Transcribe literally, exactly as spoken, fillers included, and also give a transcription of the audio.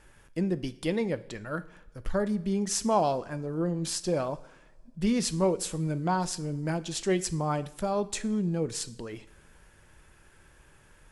In the beginning of dinner, the party being small and the room still, these motes from the mass of a magistrate's mind fell too noticeably.